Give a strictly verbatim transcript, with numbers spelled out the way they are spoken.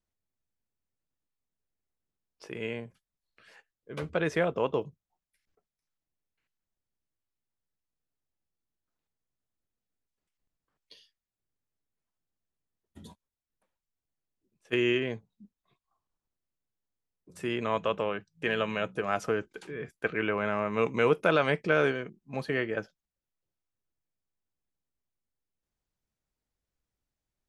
Sí, es bien parecido a Toto. Sí, sí, no, Toto tiene los mejores temazos, es, es terrible bueno. Me, me gusta la mezcla de música que hace.